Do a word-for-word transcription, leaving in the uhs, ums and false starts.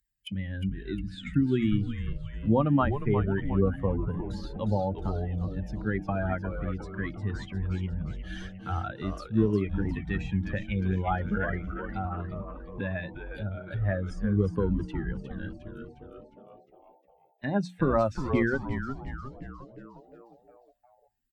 Man, it's truly one of my favorite U F O books of all time. It's a great biography, it's great history, and uh, it's really a great addition to any library uh, that uh, has U F O material in it. As for us here,